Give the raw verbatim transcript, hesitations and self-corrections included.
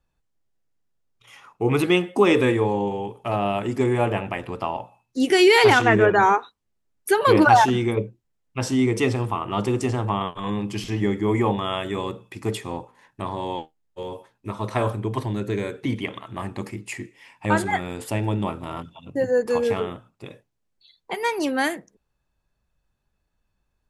我们这边贵的有呃一个月要两百多刀，一个月两百它是一个，多刀，这么对，贵？它是一个，那是一个健身房，然后这个健身房就是有游泳啊，有皮克球，然后然后它有很多不同的这个地点嘛，然后你都可以去，还有啊，那什么三温暖啊、对对对对对，烤箱啊，对。哎，那你们